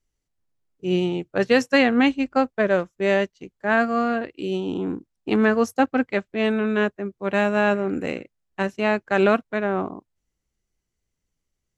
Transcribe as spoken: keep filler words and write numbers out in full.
Y pues yo estoy en México, pero fui a Chicago y, y me gustó porque fui en una temporada donde hacía calor, pero